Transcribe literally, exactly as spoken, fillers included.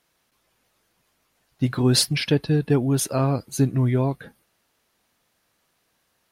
Die größten Städte der U S A sind New York